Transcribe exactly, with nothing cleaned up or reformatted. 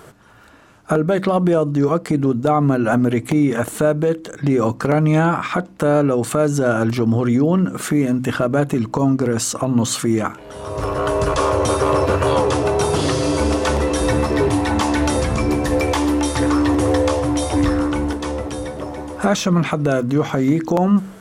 البيت الأبيض يؤكد الدعم الأمريكي الثابت لأوكرانيا حتى لو فاز الجمهوريون في انتخابات الكونغرس النصفية. هاشم الحداد يحييكم.